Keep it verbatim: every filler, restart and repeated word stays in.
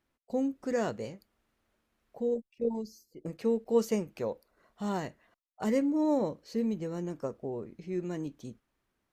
コンクラーベ、公共せ、教皇選挙。はい。あれも、そういう意味では、なんかこう、ヒューマニティ、